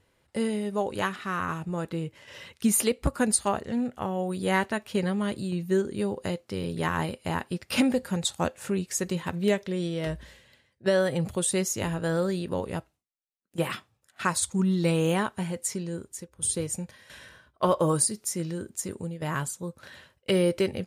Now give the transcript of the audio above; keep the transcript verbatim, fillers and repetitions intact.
øh, hvor jeg har måtte give slip på kontrollen, og jer, der kender mig, I ved jo, at øh, jeg er et kæmpe kontrolfreak, så det har virkelig øh, været en proces, jeg har været i, hvor jeg ja, har skulle lære at have tillid til processen, og også tillid til universet. Øh, den